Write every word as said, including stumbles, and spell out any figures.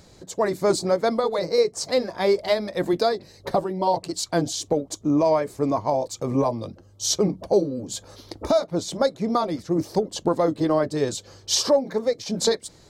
twenty-first of November, we're here ten a m every day, covering markets and sport live from the heart of London. St Paul's. Purpose, make you money through thought-provoking ideas. Strong conviction tips.